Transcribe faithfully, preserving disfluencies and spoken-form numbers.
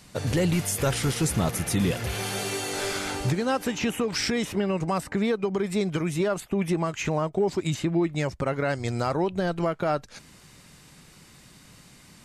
Для лиц старше шестнадцати лет. двенадцать часов шесть минут в Москве. Добрый день, друзья, в студии Макс Челноков. И сегодня в программе «Народный адвокат»